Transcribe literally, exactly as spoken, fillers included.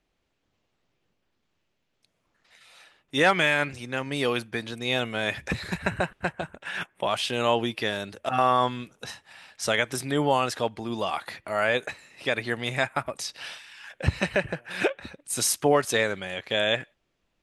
Yeah, man. You know me, always binging the anime. Watching it all weekend. Um, so I got this new one. It's called Blue Lock. All right. You got to hear me out. It's a sports anime, okay?